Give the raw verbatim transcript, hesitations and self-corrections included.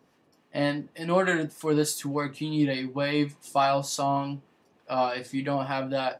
And in order for this to work, you need a WAV file song. Uh, if you don't have that,